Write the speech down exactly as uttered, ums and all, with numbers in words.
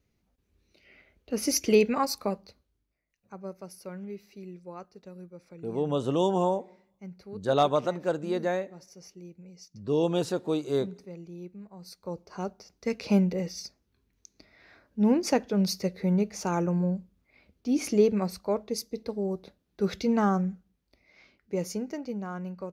Das ist Leben aus Gott. Aber was sollen wir viel Worte darüber verlieren? कि वो मजलूम हो, जला वतन कर दिए जाए, was das Leben ist. दो में से कोई एक. Und wer Leben aus Gott hat, der kennt es. Nun sagt uns der König Salomo, dies Leben aus Gott ist bedroht durch die Nahen. Wer sind denn die Nahen in Gott?